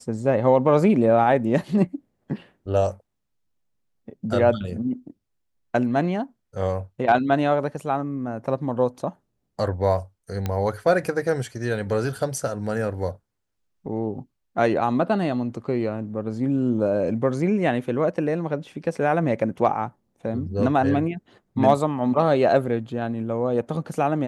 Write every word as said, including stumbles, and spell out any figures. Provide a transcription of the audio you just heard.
بس ازاي هو البرازيل يا عادي يعني؟ لا. بجد؟ ألمانيا. المانيا. اه. هي المانيا واخده كاس العالم ثلاث مرات صح؟ أربعة، ما هو فرق كده كده مش كتير يعني، البرازيل خمسة ألمانيا أربعة. اوه. اي عامه هي منطقيه البرازيل. البرازيل يعني في الوقت اللي هي اللي ما خدتش فيه كاس العالم هي كانت واقعه فاهم، بالظبط انما هي المانيا من معظم عمرها هي افريج يعني اللي هو هي بتاخد كاس العالم